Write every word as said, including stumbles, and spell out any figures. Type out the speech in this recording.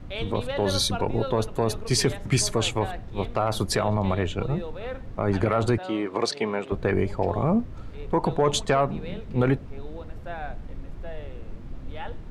в този си бъбъл, т.е. ти се вписваш в, в тази социална мрежа, изграждайки връзки между тебе и хора, толкова повече тя, нали,